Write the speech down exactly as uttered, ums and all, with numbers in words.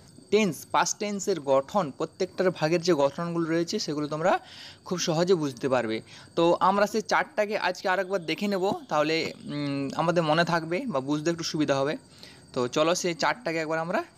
Tense past টেন্সের গঠন প্রত্যেকটার ভাগের যে গঠনগুলো রয়েছে সেগুলো তোমরা খুব সহজে বুঝতে পারবে। তো আমরা সেই চার্টটাকে আজকে আরেকবার দেখে নেব, তাহলে আমাদের মনে থাকবে বা বুঝতে একটু সুবিধা হবে। তো চলো সেই চার্টটাকে একবার আমরা